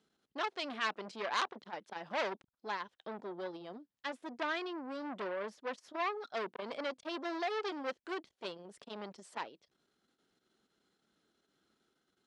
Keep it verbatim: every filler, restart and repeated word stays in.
"Nothing happened to your appetites, I hope," laughed Uncle William, as the dining room doors were swung open and a table laden with good things came into sight.